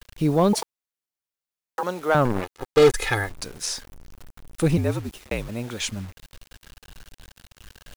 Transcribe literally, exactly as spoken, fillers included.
He wanted common ground for both characters, for he never became an Englishman.